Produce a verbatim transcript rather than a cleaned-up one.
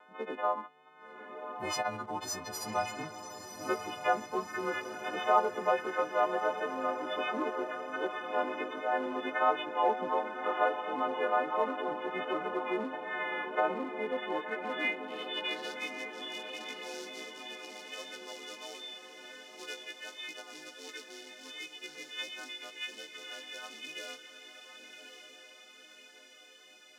entwickelt haben. Welche Angebote sind das zum Beispiel? Das ist ganz konkret. Ich habe zum Beispiel Konzerne, das in die Schule ist. Dann gibt es einen musikalischen Außenraum. Das heißt, wenn man hier reinkommt und für die Schule beginnt, dann geht es los mit Musik.